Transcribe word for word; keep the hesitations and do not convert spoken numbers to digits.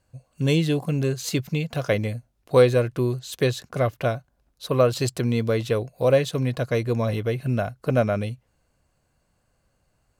नै जौखोन्दो शिफ्टनि थाखायनो भयेजार टु स्पेस क्राफ्टआ सलार सिस्टेमनि बायजोआव अराय समनि थाखाय गोमाहैबाय होन्ना खोनानानै